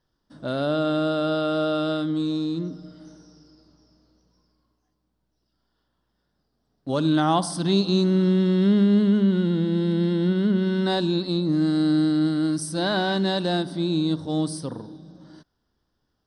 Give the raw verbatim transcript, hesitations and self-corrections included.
آمين. والعصر إن الإنسان لفي خسر